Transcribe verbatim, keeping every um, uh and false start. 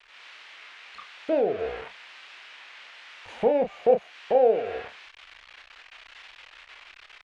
four. Ho, ho, ho.